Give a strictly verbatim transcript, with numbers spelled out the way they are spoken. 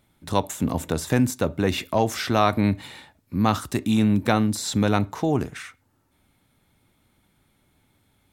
Tropfen auf das Fensterblech aufschlagen, machte ihn ganz melancholisch.